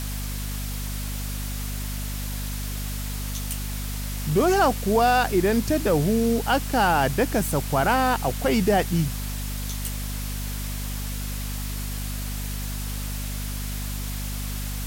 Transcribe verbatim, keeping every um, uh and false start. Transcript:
Doya kuwa idan ta dahu aka daka sakwara akwai daɗi.